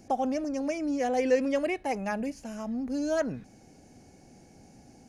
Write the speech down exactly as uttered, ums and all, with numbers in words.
ตอนนี้มึงยังไม่มีอะไรเลยมึงยังไม่ได้แต่งงานด้วยซ้ำเพื่อน